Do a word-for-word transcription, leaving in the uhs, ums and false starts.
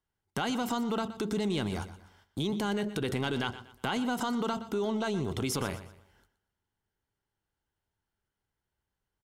大和ファンドラッププレミアムやインターネットで手軽な大和ファンドラップオンラインを取り揃え、